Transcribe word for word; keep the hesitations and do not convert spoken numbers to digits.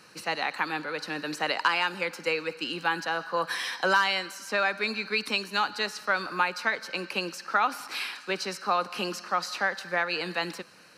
said it, I can't remember which one of them said it. I am here today with the Evangelical Alliance. So I bring you greetings not just from my church in King's Cross, which is called King's Cross Church, very inventive